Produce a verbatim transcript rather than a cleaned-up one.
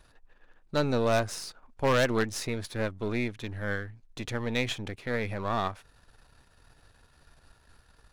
Nonetheless, poor Edward seems to have believed in her determination to carry him off.